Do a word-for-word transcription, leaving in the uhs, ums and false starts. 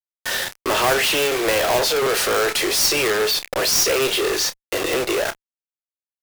Maharshi may also refer to seers or sages in India.